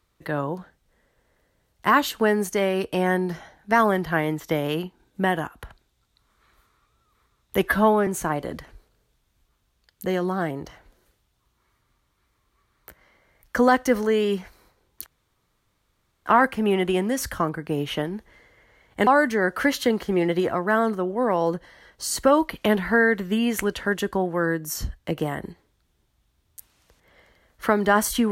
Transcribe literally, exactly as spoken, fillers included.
ago, Ash Wednesday and Valentine's Day met up. They coincided. They aligned. Collectively, our community in this congregation and larger Christian community around the world spoke and heard these liturgical words again. From dust you